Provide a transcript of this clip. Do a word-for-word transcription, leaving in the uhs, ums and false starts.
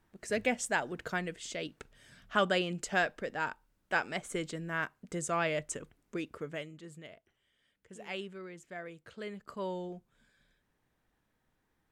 Because I guess that would kind of shape how they interpret that that message and that desire to wreak revenge, isn't it? Because Ava is very clinical.